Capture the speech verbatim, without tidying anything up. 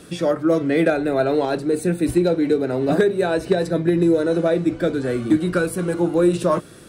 Short vlog नहीं डालने वाला हूँ आज, मैं सिर्फ इसी का वीडियो बनाऊंगा। अगर ये आज की आज कंप्लीट नहीं हुआ ना तो भाई दिक्कत हो जाएगी, क्योंकि कल से मेरे को वही शॉर्ट